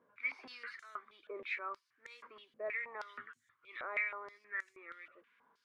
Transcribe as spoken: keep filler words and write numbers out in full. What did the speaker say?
This use of the intro may be better known in Ireland than the original.